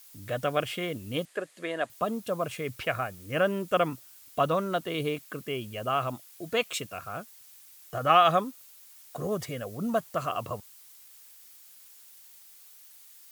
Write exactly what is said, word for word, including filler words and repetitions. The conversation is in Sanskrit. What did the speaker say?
गतवर्षे नेतृत्वेन पञ्च वर्षेभ्यः निरन्तरं पदोन्नतेः कृते यदाहम् उपेक्षितः तदा अहं क्रोधेन उन्मत्तः अभवम्।